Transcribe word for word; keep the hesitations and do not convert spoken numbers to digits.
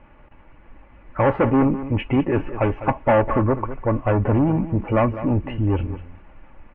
Außerdem entsteht es als Abbauprodukt von Aldrin in Pflanzen und Tieren.